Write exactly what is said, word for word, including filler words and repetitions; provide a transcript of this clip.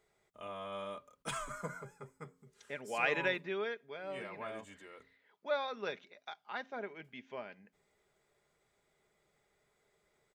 Uh, and why so, did I do it? Well, yeah, you why know. did you do it? Well, look, I, I thought it would be fun.